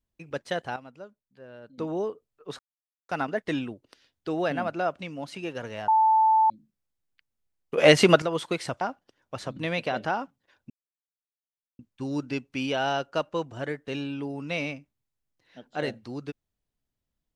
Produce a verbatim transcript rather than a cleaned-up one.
एक बच्चा था मतलब अ, तो हम्म, वो उसका नाम था टिल्लू। तो वो है ना हम्म, मतलब अपनी मौसी के घर गया। हम्म, तो ऐसे मतलब उसको एक सपना, और हम्म, सपने में क्या अच्छा। था, दूध पिया कप भर टिल्लू ने। अच्छा। अरे दूध